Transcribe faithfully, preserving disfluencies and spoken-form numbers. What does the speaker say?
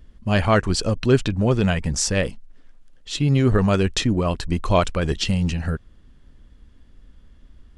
My heart was uplifted more than I can say. She knew her mother too well to be caught by the change in her.